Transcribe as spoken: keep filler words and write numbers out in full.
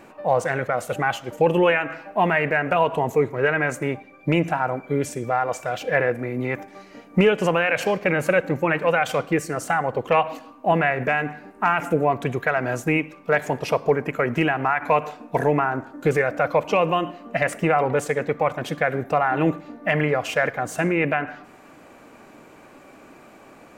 az elnökválasztás második fordulóján, amelyben behatóan fogjuk majd elemezni mindhárom őszi választás eredményét. Mielőtt azonban erre sor kerülne, szerettünk volna egy adással készülni a számotokra, amelyben átfogóan tudjuk elemezni a legfontosabb politikai dilemmákat a román közélettel kapcsolatban. Ehhez kiváló beszélgető partnert sikerült találnunk Emilia Serkan személyében.